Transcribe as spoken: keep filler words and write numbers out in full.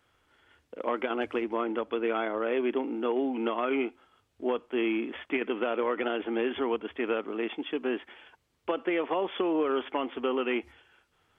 organically wound up with the I R A. We don't know now what the state of that organism is or what the state of that relationship is. But they have also a responsibility